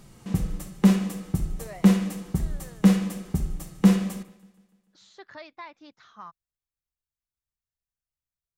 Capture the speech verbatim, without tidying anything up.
对，是是可以代替糖。